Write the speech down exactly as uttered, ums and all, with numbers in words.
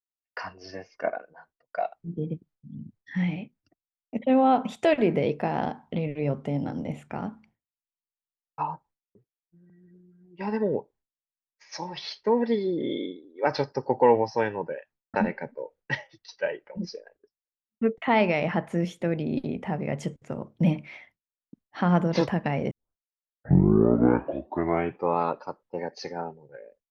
感じですから、なんとか。いいですね。はい。それは一人で行かれる予定なんですか？あ、うーん、いやでも、そう、一人はちょっと心細いので、誰かと行きたいかもしれないです。海外初一人旅はちょっとね、ハードルちょっ高いです。と国内とは勝手が違うので。